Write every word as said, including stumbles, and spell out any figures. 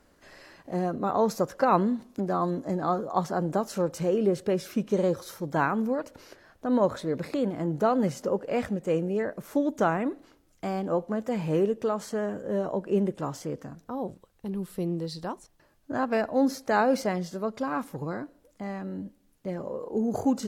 Uh, maar als dat kan, dan, en als aan dat soort hele specifieke regels voldaan wordt, dan mogen ze weer beginnen. En dan is het ook echt meteen weer fulltime en ook met de hele klasse uh, ook in de klas zitten. Oh, en hoe vinden ze dat? Nou, bij ons thuis zijn ze er wel klaar voor hoor. Um, de, hoe goed